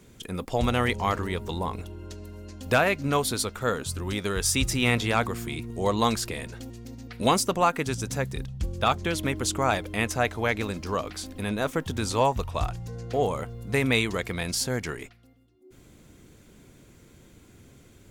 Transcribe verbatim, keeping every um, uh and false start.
in the pulmonary artery of the lung. Diagnosis occurs through either a C T angiography or lung scan. Once the blockage is detected, doctors may prescribe anticoagulant drugs in an effort to dissolve the clot, or they may recommend surgery.